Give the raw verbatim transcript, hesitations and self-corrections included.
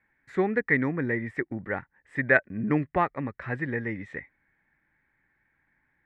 ꯁꯣꯝꯗ ꯀꯩꯅꯣꯝꯃ ꯂꯩꯔꯤꯁꯦ ꯎꯕ꯭ꯔꯥ? ꯁꯤꯗ ꯅꯨꯡꯄꯥꯛ ꯑꯃ ꯈꯥꯖꯤꯜꯂ ꯂꯩꯔꯤꯁꯦ꯫